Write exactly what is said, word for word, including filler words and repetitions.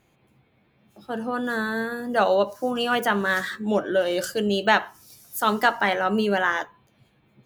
ขอโทษนะ เดี๋ยวพรุ่งนี้ออยจะมาหมดเลย คืนนี้แบบซ้อมกลับไปแล้วมีเวลา